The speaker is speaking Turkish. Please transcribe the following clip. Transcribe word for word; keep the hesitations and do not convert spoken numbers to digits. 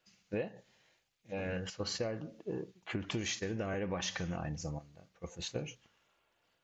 ve e, Sosyal e, Kültür İşleri Daire Başkanı aynı zamanda profesör.